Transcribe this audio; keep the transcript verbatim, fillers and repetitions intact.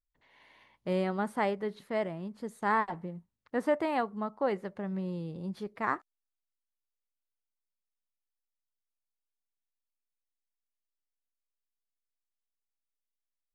É uma saída diferente, sabe? Você tem alguma coisa pra me indicar?